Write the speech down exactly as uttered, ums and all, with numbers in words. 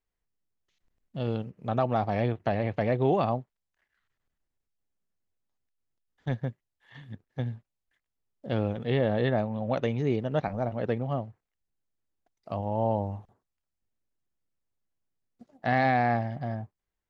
Ừ, đàn ông là phải phải phải gai gú hả không? Ừ, ý là ý là ngoại tình cái gì, nó nói thẳng ra là ngoại tình đúng không? Ồ. À, à, à.